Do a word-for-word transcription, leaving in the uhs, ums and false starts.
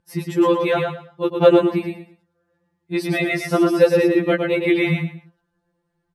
सी चुनौतियां उत्पन्न होती। इसमें इस समस्या से निपटने के लिए